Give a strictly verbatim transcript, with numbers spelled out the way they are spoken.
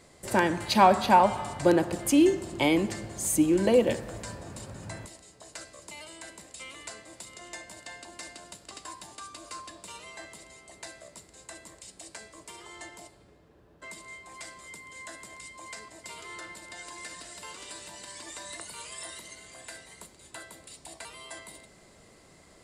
Time, ciao ciao, bon appetit, and see you later.